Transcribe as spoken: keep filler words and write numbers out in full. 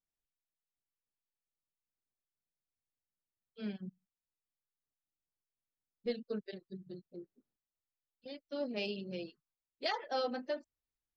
हम्म। बिल्कुल बिल्कुल बिल्कुल। ये तो है ही है ही। यार अ, मतलब